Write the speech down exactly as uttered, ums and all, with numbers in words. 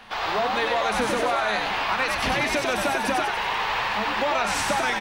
Rodney Wallace is away, and it's Case in the centre. What a stunning